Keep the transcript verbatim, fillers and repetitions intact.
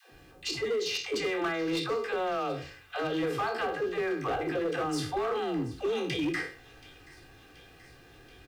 Știi, știi ce e mai mișto? Că le fac atât de... adică le transform un pic